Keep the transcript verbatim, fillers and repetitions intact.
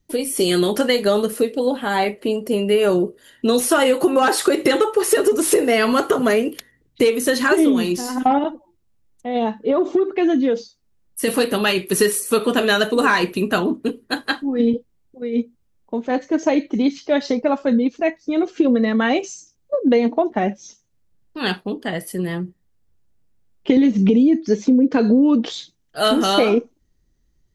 Fui sim, eu não tô negando, fui pelo hype, entendeu? Não só eu, como eu acho que oitenta por cento do cinema também teve suas Sim, razões. aham, é. Eu fui por causa disso. Você foi também? Você foi contaminada pelo Fui, hype, então. fui, fui. Confesso que eu saí triste, que eu achei que ela foi meio fraquinha no filme, né? Mas tudo bem, acontece. É, acontece, né? Aqueles gritos, assim, muito agudos. Não Aham. sei.